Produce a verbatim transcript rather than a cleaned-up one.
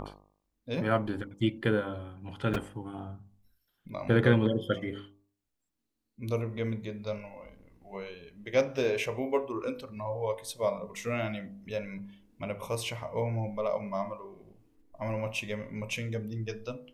ايه. بيلعب بتكتيك كده مختلف، وكده لا، كده مدرب. مدرب فشيخ. مدرب جامد جدا و... وبجد شابوه برضو الانتر ان هو كسب على برشلونة، يعني يعني ما نبخسش حقهم، هم لا هم عملوا عملوا ماتش جامد، ماتشين جامدين جدا.